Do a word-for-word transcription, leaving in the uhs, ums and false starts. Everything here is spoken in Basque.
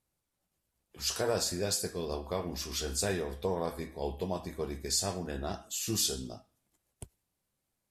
Euskaraz idazteko daukagun zuzentzaile ortografiko automatikorik ezagunena zuzen da.